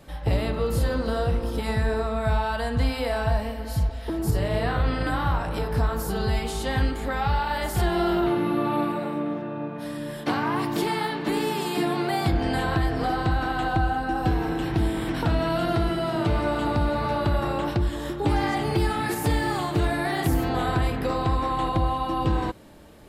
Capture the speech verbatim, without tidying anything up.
Able to look you right in the eyes, say I'm not your consolation prize. Oh, I can't be your midnight love. Oh, when your silver is my gold.